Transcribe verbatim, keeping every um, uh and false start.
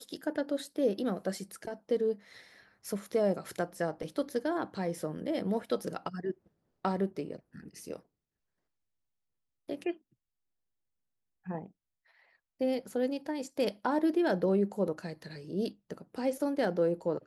き方として、今私使ってるソフトウェアがふたつあって、ひとつが Python で、もうひとつが R、R っていうやつなんですよ。で、け、はい。で、それに対して R ではどういうコード書いたらいいとか、Python ではどういうコード